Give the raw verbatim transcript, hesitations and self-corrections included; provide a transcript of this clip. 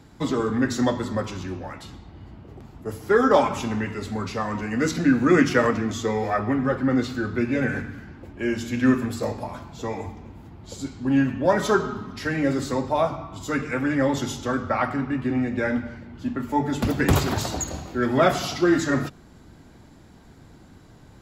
or mix them up as much as you want. The third option to make this more challenging, and this can be really challenging, so I wouldn't recommend this if you're a beginner, is to do it from southpaw. So when you want to start training as a southpaw, just like everything else, just start back at the beginning again, keep it focused with the basics. Your left straight's gonna